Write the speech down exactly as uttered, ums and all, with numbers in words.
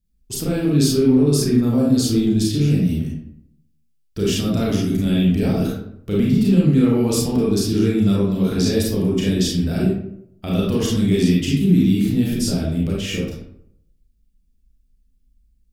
устраивали своего рода соревнования своими достижениями. Точно так же, как на Олимпиадах, победителям мирового смотра достижений народного хозяйства вручались медали, а дотошные газетчики вели их неофициальный подсчет.